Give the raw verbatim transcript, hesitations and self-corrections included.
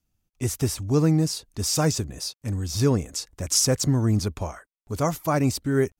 It's this willingness, decisiveness, and resilience that sets Marines apart. With our fighting spirit